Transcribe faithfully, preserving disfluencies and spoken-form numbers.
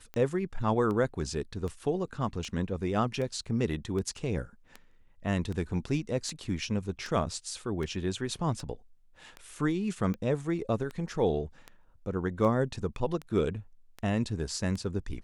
every power requisite to the full accomplishment of the objects committed to its care, and to the complete execution of the trusts for which it is responsible, free from every other control but a regard to the public good and to the sense of the people.